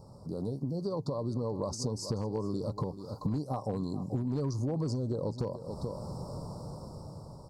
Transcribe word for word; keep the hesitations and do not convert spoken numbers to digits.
Ja ne, nejde o to, aby sme o vlastenstve hovorili ako my a oni. Mne už vôbec nejde o to. O to.